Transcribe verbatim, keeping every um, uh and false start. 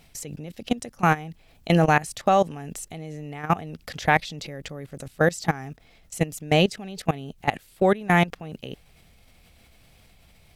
significant decline in the last twelve months and is now in contraction territory for the first time since May twenty twenty at forty-nine point eight.